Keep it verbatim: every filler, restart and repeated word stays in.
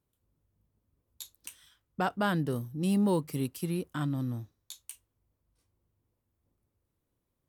Kpakpando n'ime okirikiri anụnụ.